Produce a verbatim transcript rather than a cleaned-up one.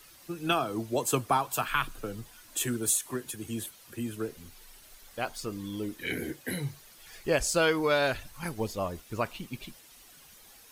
know what's about to happen to the script that he's he's written. Absolutely. Yeah. So uh, where was I? Because I keep you keep